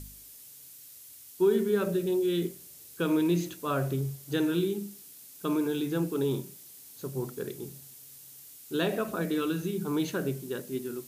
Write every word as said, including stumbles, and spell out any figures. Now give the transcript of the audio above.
कोई भी आप देखेंगे कम्युनिस्ट पार्टी जनरली कम्युनलिज्म को नहीं सपोर्ट करेगी। लैक ऑफ आइडियोलॉजी हमेशा देखी जाती है जो लोग